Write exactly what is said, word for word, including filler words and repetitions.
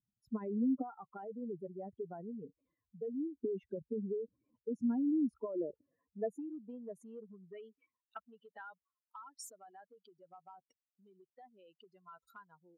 اسماعیلیوں کا عقائد و نظریات کے بارے میں دلیل پیش کرتے ہوئے اسماعیلی اسکالر نصیر الدین نصیر حمزئی اپنی کتاب آٹھ سوالات کے جوابات میں لکھتا ہے کہ جماعت خانہ ہو